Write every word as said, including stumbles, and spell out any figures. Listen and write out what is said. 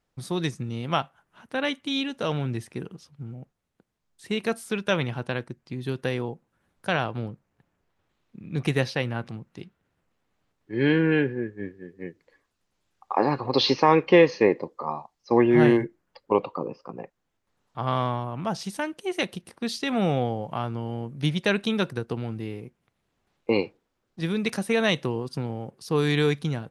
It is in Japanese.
そうですね。まあ、働いているとは思うんですけど、その、生活するために働くっていう状態を、からもう抜け出したいなと思って。うーん、うんうんうんうん。あ、なんか本当資産形成とか、そうはい。いうところとかですかね。ああ、まあ資産形成は結局しても、あの、微々たる金額だと思うんで、ええ。自分で稼がないと、その、そういう領域には